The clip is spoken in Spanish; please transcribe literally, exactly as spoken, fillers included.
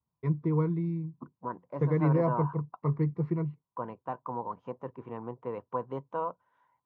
gente igual y Bueno, eso sacar sobre ideas para todo, el, pro- para el proyecto final. conectar como con gente, porque finalmente después de esto